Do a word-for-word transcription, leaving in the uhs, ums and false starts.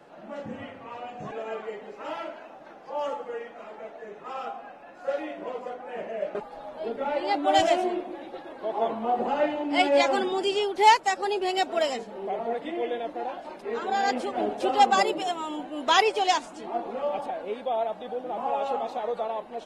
मछली पालन जिला के किसान बहुत बड़ी ताकत के साथ शरीक हो सकते हैं। যখন মোদিজি উঠে তখনই ভেঙে পড়ে গেছে। আমরা ছুটে বাড়ি বাড়ি চলে আসছি। আচ্ছা, এইবার আপনি বলুন আপনার আশেপাশে আরো যারা আপনার